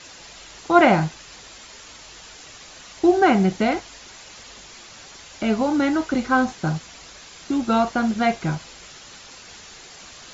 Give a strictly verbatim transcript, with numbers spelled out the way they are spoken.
Ωραία. Πού μένετε? Εγώ μένω Κρυχάνστα. Του Γόταν δέκα.